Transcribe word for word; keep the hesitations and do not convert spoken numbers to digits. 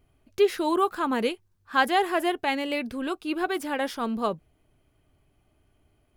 একটি সৌর খামারে হাজার হাজার প্যানেলের ধুলো কীভাবে ঝাড়া সম্ভব?